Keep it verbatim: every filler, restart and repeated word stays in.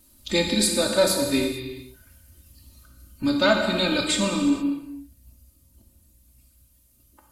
તેત્રીસ ગાથા સુધી મતાર્થીના લક્ષણોનું